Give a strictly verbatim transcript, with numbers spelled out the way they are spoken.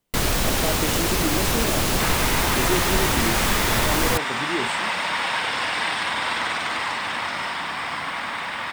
Hatta beşinci günde şey var. Gece ekmeği biliyorsun. Adamları orada biliyorsun.